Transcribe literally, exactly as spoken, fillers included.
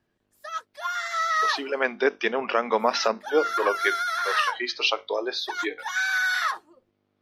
Posiblemente tiene un rango más amplio de lo que los registros actuales sugieren.